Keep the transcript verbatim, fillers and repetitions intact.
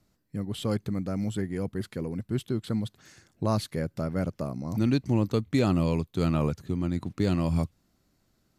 jonkun soittimen tai musiikin opiskeluun, niin pystyykö semmoista laskea tai vertaamaan? No nyt mulla on toi piano ollut työn alla, että kyllä mä niinku pianoa